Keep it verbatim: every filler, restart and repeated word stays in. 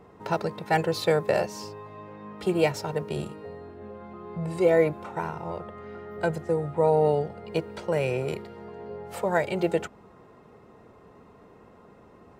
Public Defender Service, P D S ought to be very proud of the role it played for our individual